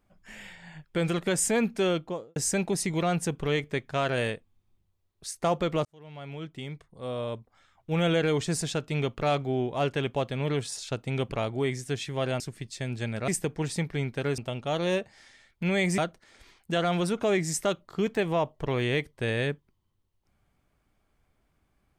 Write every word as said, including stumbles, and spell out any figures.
Pentru că sunt, sunt cu siguranță proiecte care stau pe platformă mai mult timp, uh, unele reușesc să-și atingă pragul, altele poate nu reușesc să-și atingă pragul, există și variante suficient generale. Există pur și simplu interes în care nu există, dar am văzut că au existat câteva proiecte